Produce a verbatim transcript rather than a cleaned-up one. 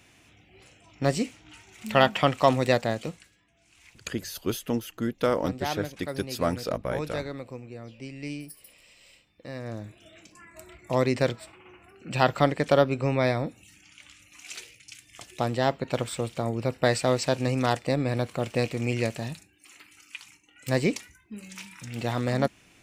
ना जी, थोड़ा ठंड कम हो जाता है तो। Kriegsrüstungsgüter und beschäftigte Zwangsarbeiter. बहुत जगह में घूम गया हूँ, दिल्ली और इधर झारखंड के तरफ भी घूम आया हूँ। पंजाब की तरफ सोचता हूँ, उधर पैसा वैसा नहीं मारते हैं, मेहनत करते हैं तो मिल जाता है ना जी। जहाँ मेहनत